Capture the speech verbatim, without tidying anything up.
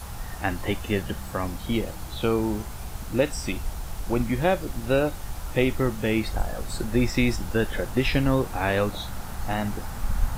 and take it from here. So let's see. When you have the paper based I E L T S, this is the traditional I E L T S, and